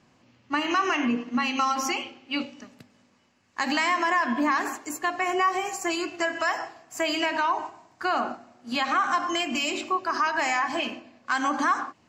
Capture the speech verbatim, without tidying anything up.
महिमा मंडित, महिमाओं से युक्त। अगला है हमारा अभ्यास। इसका पहला है सही उत्तर पर सही लगाओ। क, यहाँ अपने देश को कहा गया है अनूठा